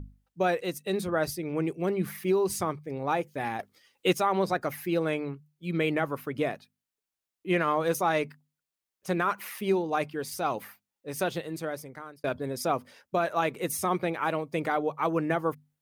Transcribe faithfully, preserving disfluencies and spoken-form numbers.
But it's interesting when you, when you feel something like that, it's almost like a feeling you may never forget. You know, it's like to not feel like yourself is such an interesting concept in itself. But like, it's something I don't think I will, I will never